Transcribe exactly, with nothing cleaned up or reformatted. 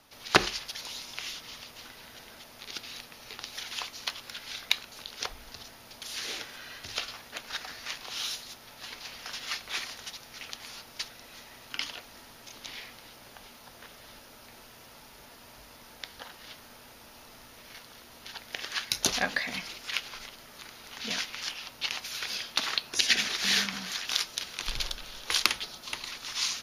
Okay. Yeah. So now